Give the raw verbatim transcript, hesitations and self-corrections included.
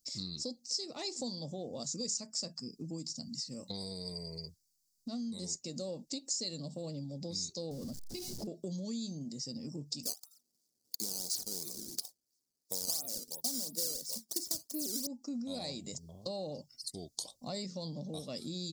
うん、そっち iPhone の方はすごいサクサク動いてたんですよ。なんですけど、ピクセルの方に戻すと、うん、なんか結構重いんですよね、動きが。ああ、そうなんだ。はい。なので、サクサク動く具合ですと、そうか。iPhone の方がいい